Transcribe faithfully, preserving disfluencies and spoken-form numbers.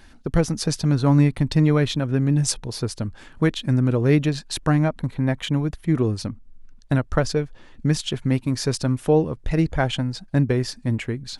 The present system is only a continuation of the municipal system, which, in the Middle Ages, sprang up in connection with feudalism, an oppressive, mischief-making system full of petty passions and base intrigues.